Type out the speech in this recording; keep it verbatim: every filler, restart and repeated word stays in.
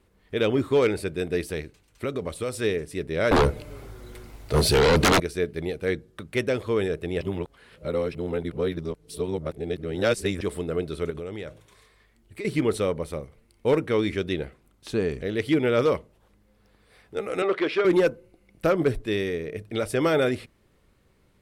Era muy joven en el setenta y seis. Flaco pasó hace siete años. Entonces, vos tenés que ser, tenía, ¿qué tan joven era? Tenías número, ahora número de poder, seis fundamentos sobre economía. ¿Qué dijimos el sábado pasado? ¿Horca o guillotina? Sí. Elegí una de las dos. No, no, no, no, que yo venía tan, este, en la semana dije,